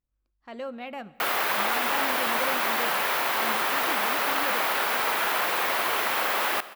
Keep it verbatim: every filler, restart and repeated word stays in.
Hello madam, நான் தான் இங்கே முதலில் வந்தேன். அந்த சீட்டு எனக்கு உள்ளது.